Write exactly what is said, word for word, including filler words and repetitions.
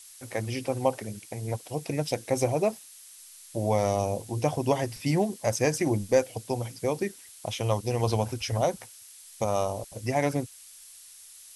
كديجيتال ماركتنج انك تحط لنفسك كذا هدف و... وتاخد واحد فيهم اساسي والباقي تحطهم احتياطي، عشان لو الدنيا ما ظبطتش معاك. فدي حاجه لازم